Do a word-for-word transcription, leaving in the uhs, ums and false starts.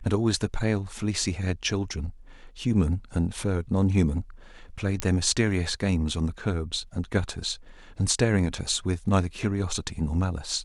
and always the pale, fleecy-haired children, human and furred non-human, played their mysterious games on the curbs and gutters, and staring at us with neither curiosity nor malice.